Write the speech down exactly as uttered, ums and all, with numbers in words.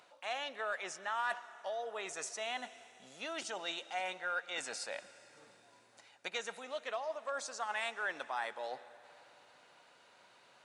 Anger is not always a sin. Usually, anger is a sin. Because if we look at all the verses on anger in the Bible,